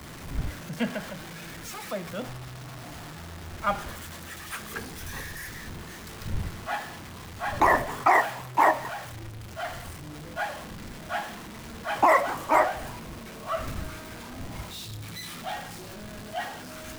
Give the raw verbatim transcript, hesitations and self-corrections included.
Apa itu? Up.